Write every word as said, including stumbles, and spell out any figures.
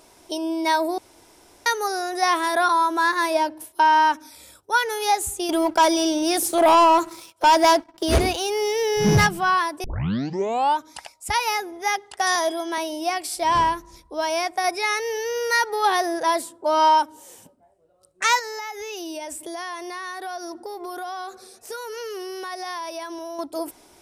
إنه يعلم الجهر وما يخفى ونيسرك لليسرى فذكر إن نفعت الذكرى سيذكر من يخشى ويتجنبها الأشقى الذي يصلى نار الكبرى ثم لا يموت